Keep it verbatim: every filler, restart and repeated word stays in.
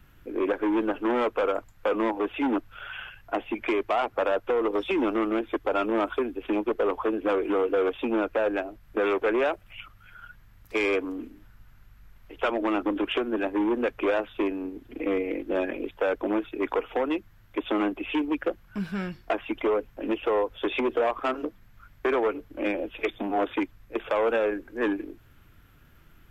de las viviendas nuevas para, para nuevos vecinos. Así que para, para todos los vecinos, no no es para nueva gente, sino que para los, gente, la, los, los vecinos de acá de la, de la localidad. Eh, estamos con la construcción de las viviendas que hacen eh, la, esta como es el Corfone, que son antisísmicas. Uh-huh. Así que bueno, en eso se sigue trabajando, pero bueno, eh, es como así, es ahora el, el